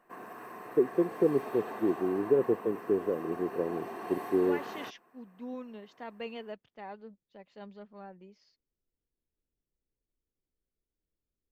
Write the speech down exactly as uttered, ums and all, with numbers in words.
Tem, tem que ser muito construído. Os diretores têm que ser génios, literalmente. Porque... Tu achas que o Dune está bem adaptado, já que estamos a falar disso?